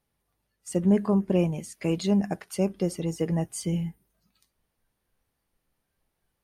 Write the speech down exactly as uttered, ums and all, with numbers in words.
Sed mi komprenis, kaj ĝin akceptis rezignacie.